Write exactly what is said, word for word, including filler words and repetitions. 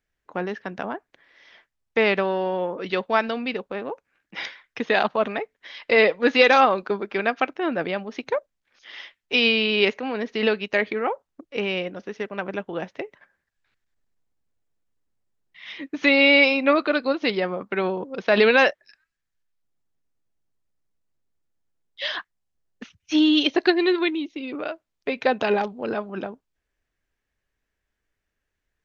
cuáles cantaban, pero yo jugando un videojuego que se llama Fortnite, eh, pusieron como que una parte donde había música y es como un estilo Guitar Hero. Eh, no sé si alguna vez la jugaste. Sí, no me acuerdo cómo se llama, pero salió una... Sí, esta canción es buenísima. Me encanta, la amo, la amo, la amo.